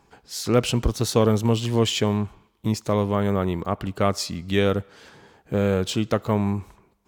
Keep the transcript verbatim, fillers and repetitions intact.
z lepszym procesorem, z możliwością instalowania na nim aplikacji, gier, czyli taką